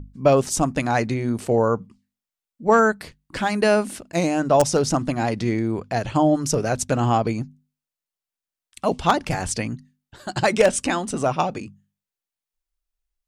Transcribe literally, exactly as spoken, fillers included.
both something I do for work, kind of, and also something I do at home. So that's been a hobby. Oh, podcasting, I guess, counts as a hobby.